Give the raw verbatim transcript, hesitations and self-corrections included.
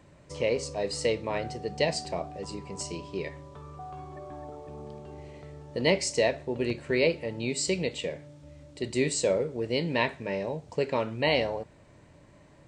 In this case, I've saved mine to the desktop, as you can see here. The next step will be to create a new signature. To do so, within Mac Mail, click on Mail.